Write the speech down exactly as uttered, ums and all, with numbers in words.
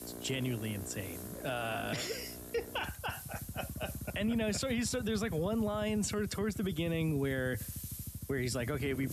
It's genuinely insane. Uh, and, you know, so he's so there's like one line sort of towards the beginning where where he's like, okay, we